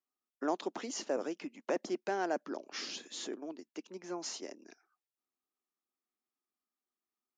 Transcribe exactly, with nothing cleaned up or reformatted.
L'entreprise fabrique du papier peint à la planche, selon des techniques anciennes.